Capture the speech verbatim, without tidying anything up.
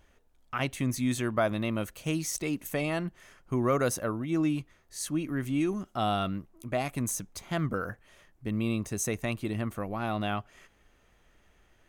iTunes user by the name of K-State Fan, who wrote us a really sweet review um, back in September. Been meaning to say thank you to him for a while now.